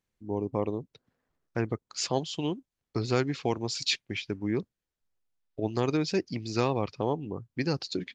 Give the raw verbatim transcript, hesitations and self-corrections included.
bu arada, pardon. Hani bak, Samsun'un özel bir forması çıkmıştı bu yıl. Onlarda mesela imza var, tamam mı? Bir de Atatürk